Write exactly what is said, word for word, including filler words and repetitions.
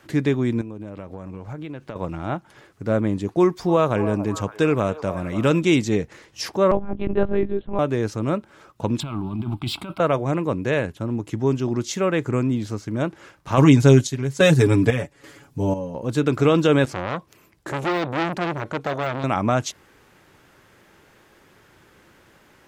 어떻게 되고 있는 거냐라고 하는 걸 확인했다거나 그다음에 이제 골프와 관련된 접대를 받았다거나 이런 게 이제 추가로 확인돼서 이제 청와대에서는 검찰로 원대복귀 시켰다라고 하는 건데 저는 뭐 기본적으로 칠월에 그런 일이 있었으면 바로 인사조치를 했어야 되는데 뭐 어쨌든 그런 점에서 그게 모니터링이 바뀌었다고 하면 아마